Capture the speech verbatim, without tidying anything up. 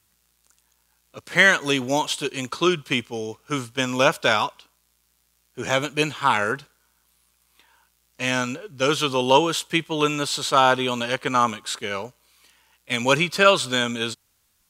apparently wants to include people who've been left out, who haven't been hired, and those are the lowest people in the society on the economic scale. And what he tells them is,